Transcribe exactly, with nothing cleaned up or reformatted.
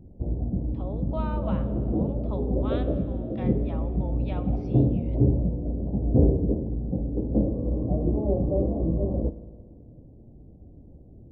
土瓜灣廣圖灣附近有冇幼稚園？